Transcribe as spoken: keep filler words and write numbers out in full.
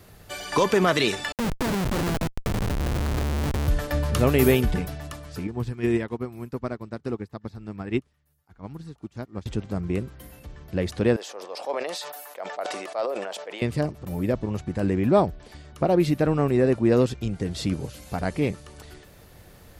COPE Madrid. La una y veinte. Seguimos en Mediodía COPE, momento para contarte lo que está pasando en Madrid. Acabamos de escuchar, lo has hecho tú también, la historia de esos dos jóvenes que han participado en una experiencia promovida por un hospital de Bilbao para visitar una unidad de cuidados intensivos. ¿Para qué?